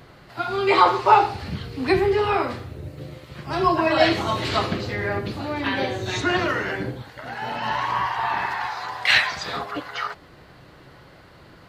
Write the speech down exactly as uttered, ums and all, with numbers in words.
I'm gonna be Hufflepuff. I'm Gryffindor. I'm gonna wear this. Hufflepuff material. I'm wearing this. Slytherin.